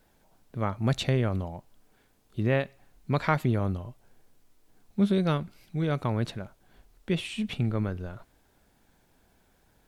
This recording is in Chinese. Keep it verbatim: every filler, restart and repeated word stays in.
对伐？没吃要闹，现在没咖啡要闹。我所以讲，我要讲回去了，必需品搿物事啊，